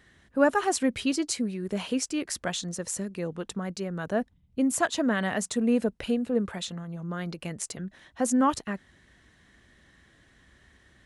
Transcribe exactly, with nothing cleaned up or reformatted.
Whoever has repeated to you the hasty expressions of Sir Gilbert, my dear mother, in such a manner as to leave a painful impression on your mind against him, has not acted